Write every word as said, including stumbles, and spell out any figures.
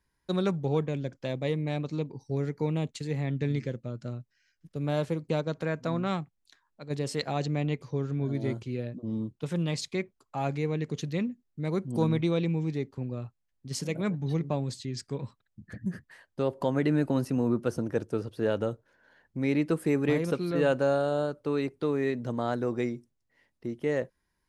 तो मतलब बहुत डर लगता है भाई। मैं मतलब हॉरर को ना अच्छे से हैंडल नहीं कर पाता। तो मैं फिर क्या करता रहता हूँ हम्म, ना, अगर जैसे आज मैंने एक हॉरर मूवी हाँ, देखी है, हम्म, तो फिर नेक्स्ट के आगे वाले कुछ दिन मैं कोई हम्म, कॉमेडी वाली मूवी देखूंगा, जिससे तक मैं भूल अच्छा। पाऊँ उस चीज़ को। तो आप कॉमेडी में कौन सी मूवी पसंद करते हो सबसे ज्यादा? मेरी तो भाई फेवरेट सबसे मतलब ज्यादा, तो एक तो ये धमाल हो गई, ठीक है।